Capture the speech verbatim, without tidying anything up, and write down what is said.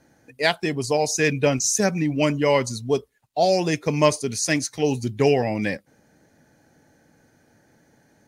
after it was all said and done, seventy-one yards is what all they could muster. The Saints closed the door on that.